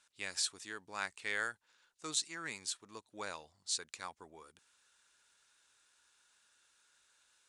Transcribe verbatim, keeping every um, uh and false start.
"Yes, with your black hair, those earrings would look well," said Cowperwood.